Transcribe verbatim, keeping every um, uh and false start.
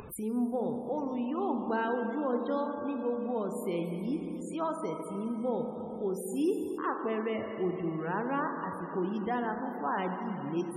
tí ń bọ̀. Oòrùn yóò gba ojú ọjọ́ ní gbogbo ọ̀sẹ̀ yìí sí ọ̀sẹ̀ tí ń bọ̀. Kò sí àpẹẹrẹ òjò rárá. Àsìkò yìí dára fún fàájì létí.